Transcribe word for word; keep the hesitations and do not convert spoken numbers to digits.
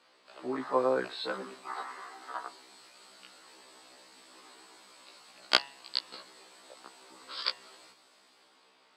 forty-five, seventy.